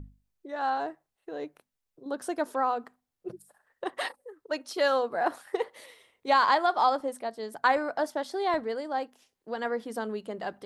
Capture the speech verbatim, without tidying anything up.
Yeah, he like looks like a frog. Like chill, bro. Yeah, I love all of his sketches. I especially I really like whenever he's on Weekend Update.